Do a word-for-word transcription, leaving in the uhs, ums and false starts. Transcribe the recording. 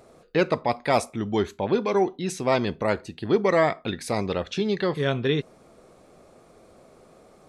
Это подкаст «Любовь по выбору», и с вами практики выбора Александр Овчинников и Андрей.